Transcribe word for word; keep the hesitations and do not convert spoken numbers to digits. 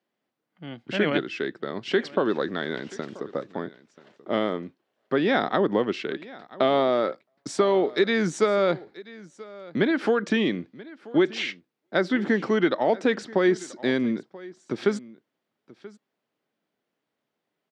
Hmm. We should anyway. get a shake, though. Shake's anyway. probably like ninety-nine cents at that point. Um, but yeah, I would love a shake. Uh, so it is uh, minute fourteen, which, as we've concluded, all takes place in the physical...